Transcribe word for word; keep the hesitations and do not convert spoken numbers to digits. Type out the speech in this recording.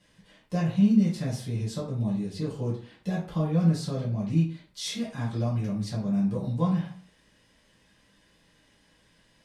در حین تصفیه حساب مالیاتی خود در پایان سال مالی چه اقلامی را می‌توانند به عنوان